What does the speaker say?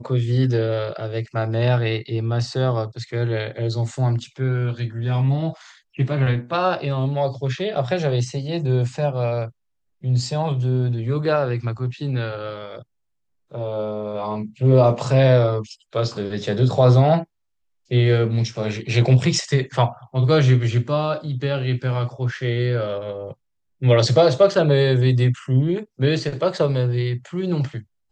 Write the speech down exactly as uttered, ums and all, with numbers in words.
Covid euh, avec ma mère et, et ma sœur euh, parce qu'elles elles elles en font un petit peu régulièrement. Je sais pas, j'avais pas énormément accroché. Après, j'avais essayé de faire euh, une séance de, de yoga avec ma copine euh, euh, un peu après, euh, je sais pas, ça devait être il y a deux trois ans. Et euh, bon, je sais pas, j'ai j'ai compris que c'était. Enfin, en tout cas, j'ai j'ai pas hyper, hyper accroché. Euh, voilà, c'est pas, c'est pas que ça m'avait déplu, mais c'est pas que ça m'avait plu non plus.